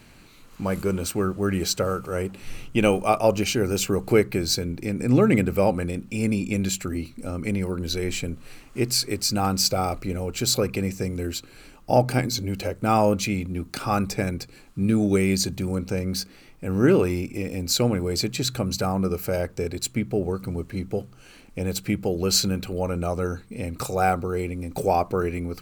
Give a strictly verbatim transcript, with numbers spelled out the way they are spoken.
My goodness, where where do you start, right? You know, I'll just share this real quick. Is in, in, in learning and development in any industry, um, any organization, it's it's nonstop. You know, it's just like anything. There's all kinds of new technology, new content, new ways of doing things, and really, in so many ways, it just comes down to the fact that it's people working with people, and it's people listening to one another and collaborating and cooperating with